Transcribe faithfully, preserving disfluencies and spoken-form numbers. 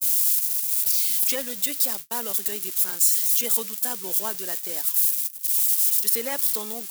Tu es le Dieu qui abat l'orgueil des princes. Tu es redoutable au roi de la terre. Je célèbre ton nom